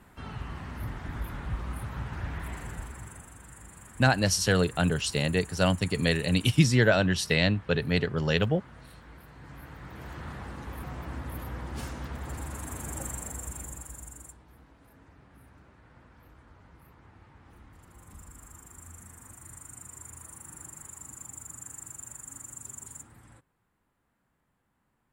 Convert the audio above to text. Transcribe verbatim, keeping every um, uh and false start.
Not necessarily understand it, because I don't think it made it any easier to understand, but it made it relatable.